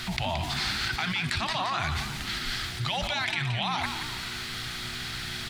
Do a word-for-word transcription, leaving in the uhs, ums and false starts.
football. I mean, come on. Go back and watch.